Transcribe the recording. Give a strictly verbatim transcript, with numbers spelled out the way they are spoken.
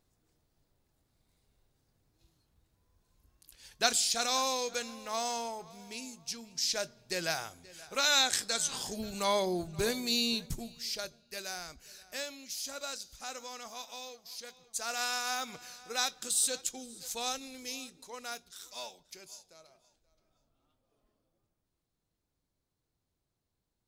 در شراب ناب می جوشد دلم، رخت از خونابه می پوشد دلم. امشب از پروانه ها عاشق ترم، رقص طوفان می کند خاکسترم.